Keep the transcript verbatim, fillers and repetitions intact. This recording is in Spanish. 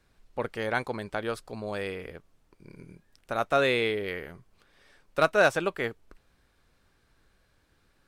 porque eran comentarios como de trata de trata de hacer lo que